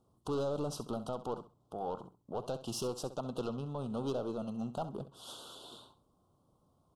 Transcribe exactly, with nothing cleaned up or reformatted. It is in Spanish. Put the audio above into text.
pude haberla suplantado por, por otra que hiciera exactamente lo mismo y no hubiera habido ningún cambio.